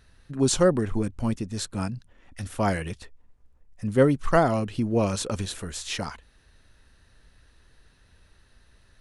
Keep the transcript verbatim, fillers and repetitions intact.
It was Herbert who had pointed this gun and fired it, and very proud he was of his first shot.